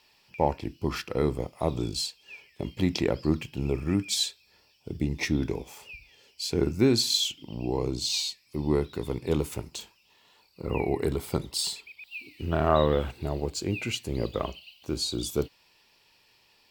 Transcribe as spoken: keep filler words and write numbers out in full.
partly pushed over, others completely uprooted and the roots have been chewed off. So this was the work of an elephant uh, or elephants. Now, uh, now what's interesting about this is that